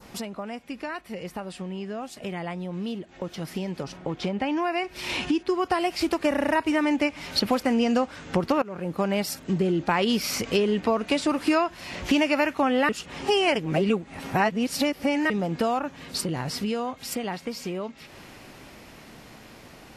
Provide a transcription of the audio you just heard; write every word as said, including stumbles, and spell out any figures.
En Connecticut, Estados Unidos, era el año mil ochocientos ochenta y nueve y tuvo tal éxito que rápidamente se fue extendiendo por todos los rincones del país. El por qué surgió tiene que ver con la... Dice, el inventor se las vio, se las deseó